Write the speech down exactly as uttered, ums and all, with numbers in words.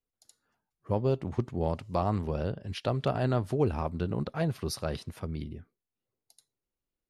Robert Woodward Barnwell entstammte einer wohlhabenden und einflussreichen Familie.